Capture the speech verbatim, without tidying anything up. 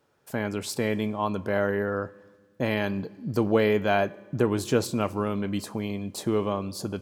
fans are standing on the barrier, and the way that there was just enough room in between two of them so that